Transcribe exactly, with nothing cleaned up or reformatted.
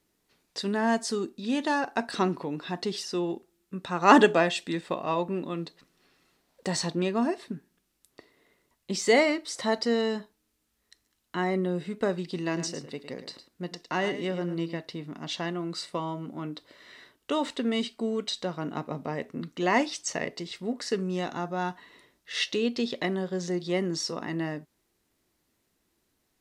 Zu nahezu jeder Erkrankung hatte ich so ein Paradebeispiel vor Augen und das hat mir geholfen. Ich selbst hatte eine Hypervigilanz entwickelt mit all ihren negativen Erscheinungsformen und durfte mich gut daran abarbeiten. Gleichzeitig wuchs in mir aber stetig eine Resilienz, so eine